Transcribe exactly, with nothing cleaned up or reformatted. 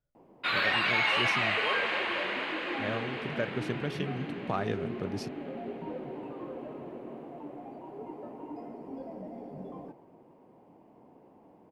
É, assim, é um critério que eu sempre achei muito paia, velho, pra decidir.